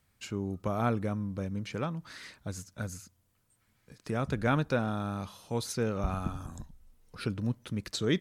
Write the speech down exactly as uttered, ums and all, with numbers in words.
שהוא פעל גם בימים שלנו, אז, אז תיארת גם את החוסר ה... של דמות מקצועית,